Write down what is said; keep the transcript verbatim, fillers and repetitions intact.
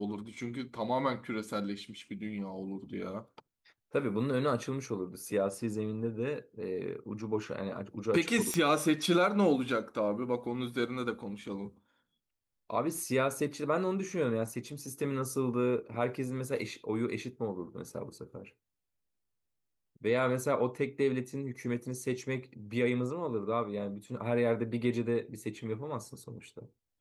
Olurdu çünkü tamamen küreselleşmiş bir dünya olurdu ya. Tabii bunun önü açılmış olurdu. Siyasi zeminde de e, ucu boş yani ucu açık Peki olur. siyasetçiler ne olacaktı abi? Bak onun üzerine de konuşalım. Abi siyasetçi ben de onu düşünüyorum ya seçim sistemi nasıldı? Herkesin mesela eş- oyu eşit mi olurdu mesela bu sefer? Veya mesela o tek devletin hükümetini seçmek bir ayımızı mı alırdı abi? Yani bütün her yerde bir gecede bir seçim yapamazsın sonuçta.